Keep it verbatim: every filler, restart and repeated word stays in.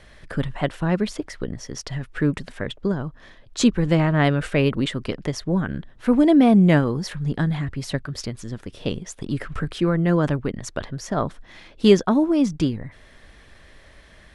Could have had five or six witnesses to have proved the first blow. Cheaper than I am afraid we shall get this one. For when a man knows, from the unhappy circumstances of the case, that you can procure no other witness but himself, he is always dear.